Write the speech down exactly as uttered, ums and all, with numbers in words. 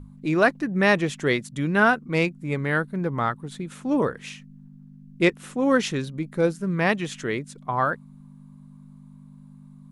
Elected magistrates do not make the American democracy flourish. It flourishes because the magistrates are